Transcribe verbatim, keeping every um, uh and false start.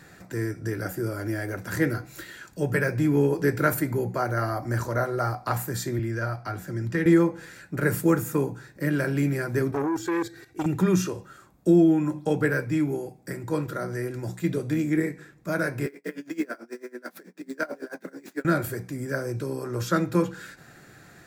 de, de la ciudadanía de Cartagena. Operativo de tráfico para mejorar la accesibilidad al cementerio, refuerzo en las líneas de autobuses, incluso un operativo en contra del mosquito tigre para que el día de la festividad, de la tradicional festividad de Todos los Santos,